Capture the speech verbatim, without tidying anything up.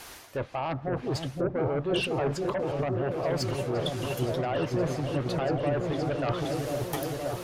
Der Bahnhof ist oberirdisch als Kopfbahnhof ausgeführt, die Gleise sind nur teilweise überdacht.